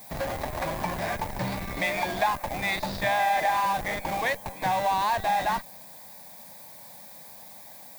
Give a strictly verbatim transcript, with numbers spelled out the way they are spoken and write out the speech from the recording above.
من لحن الشارع غنوتنا وعلى لحن